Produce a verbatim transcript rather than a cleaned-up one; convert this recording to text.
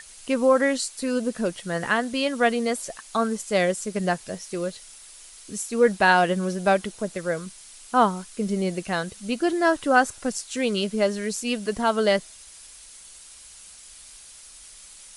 Give orders to the coachman, and be in readiness on the stairs to conduct us to it." The steward bowed and was about to quit the room. "Ah," continued the Count, "be good enough to ask Pastrini if he has received the tavolette